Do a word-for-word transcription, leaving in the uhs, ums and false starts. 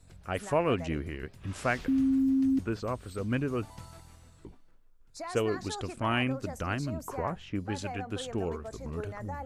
I followed you here. In fact, this office a minute ago. So it was to find the diamond cross you visited the store of the murdered woman.